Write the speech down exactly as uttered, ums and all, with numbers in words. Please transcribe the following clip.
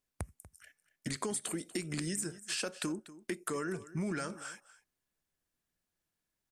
Il construit églises, châteaux, écoles, moulins.